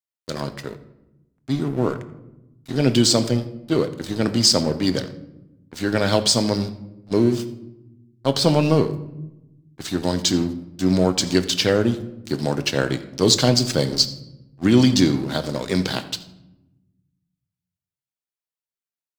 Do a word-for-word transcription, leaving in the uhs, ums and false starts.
that aren't true. Be your word. If you're going to do something, do it. If you're going to be somewhere, be there. If you're going to help someone move, help someone move. If you're going to do more to give to charity, give more to charity. Those kinds of things really do have an impact